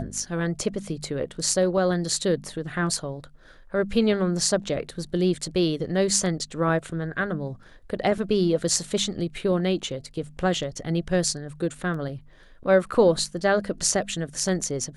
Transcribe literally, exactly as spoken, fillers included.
Her antipathy to it was so well understood through the household. Her opinion on the subject was believed to be that no scent derived from an animal could ever be of a sufficiently pure nature to give pleasure to any person of good family, where of course the delicate perception of the senses have